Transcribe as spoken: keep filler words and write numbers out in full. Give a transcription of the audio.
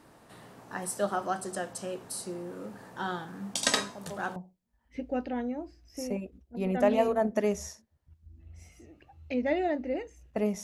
I still have lots of duct tape to um, wrap. Sí, cuatro años. Sí, sí. Y en Italia duran tres. ¿En Italia duran tres? Tres.